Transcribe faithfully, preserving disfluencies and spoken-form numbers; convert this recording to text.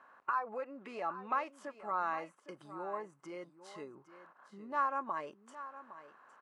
I wouldn't be a mite surprised if yours did too. Not a mite.